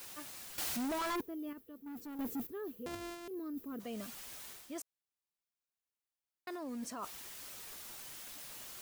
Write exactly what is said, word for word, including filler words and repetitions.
मलाई त ल्यापटपमा चलचित्र हेर्नै मन पर्दैन, यस्तो हुन्छ।